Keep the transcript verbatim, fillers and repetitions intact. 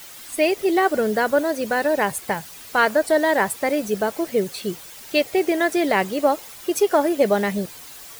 ସେ ଥିଲା ବୃନ୍ଦାବନ ଯିବାର ରାସ୍ତା। ପାଦଚଲା ରାସ୍ତାରେ ଯିବାକୁ ହେଉଛି। କେତେ ଦିନ ଯେ ଲାଗିବ କିଛି କହି ହେବ ନାହିଁ।